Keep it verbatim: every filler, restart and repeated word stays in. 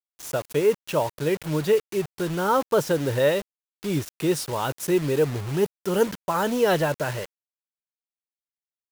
सफ़ेद चॉकलेट मुझे इतना पसंद है कि इसके स्वाद से मेरे मुँह में तुरंत पानी आ जाता है।